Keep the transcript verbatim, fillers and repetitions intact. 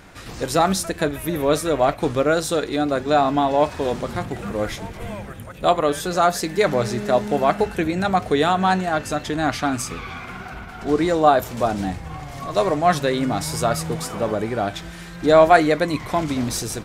Jer zamislite kad bi vi vozili ovako brzo i onda gledali malo okolo, pa kako prošli? Dobro, sve zavisi gdje vozite, ali po ovako krivinama ko ja manijak, znači nema šanse. U real life bar ne. No dobro, možda i ima, sve zavisi koliko ste dobar igrač. I ovaj jebeni kombi mi se